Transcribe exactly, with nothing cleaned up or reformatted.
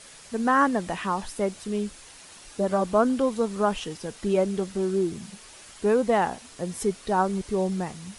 The man of the house said to me, "There are bundles of rushes at the end of the room. Go there and sit down with your men.